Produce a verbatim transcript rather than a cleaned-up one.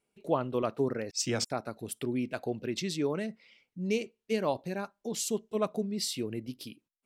quando la torre sia stata costruita con precisione, né per opera o sotto la commissione di chi.